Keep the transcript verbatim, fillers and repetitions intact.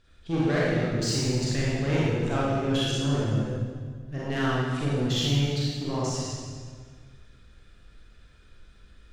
He regretted receiving his payment later without Alyosha's knowing of it, and now, feeling ashamed, he lost it.